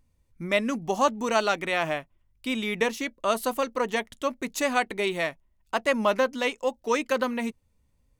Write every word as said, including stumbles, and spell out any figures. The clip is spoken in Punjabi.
ਮੈਨੂੰ ਬਹੁਤ ਬੁਰਾ ਲੱਗ ਰਿਹਾ ਹੈ ਕਿ ਲੀਡਰਸ਼ਿਪ ਅਸਫ਼ਲ ਪ੍ਰੋਜੈਕਟ ਤੋਂ ਪਿੱਛੇ ਹਟ ਗਈ ਹੈ ਅਤੇ ਮਦਦ ਲਈ ਉਹ ਕੋਈ ਕਦਮ ਨਹੀਂ